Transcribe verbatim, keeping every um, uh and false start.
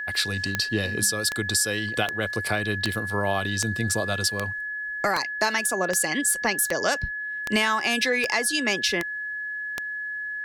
Actually did, yeah. So it's good to see that replicated, different varieties and things like that as well. All right, that makes a lot of sense. Thanks, Philip. Now, Andrew, as you mentioned,